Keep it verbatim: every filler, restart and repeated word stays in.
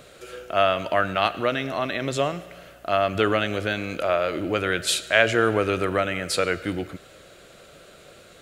um, are not running on Amazon. Um, they're running within, uh, whether it's Azure, whether they're running inside of Google.